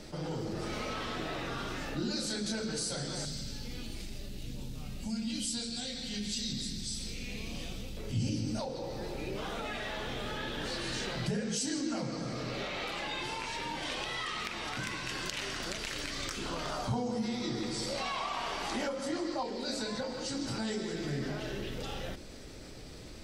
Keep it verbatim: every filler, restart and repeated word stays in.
Listen to me, saints. When you say thank you, Jesus, he knows that you know who he is. If you know, listen, don't you play with me.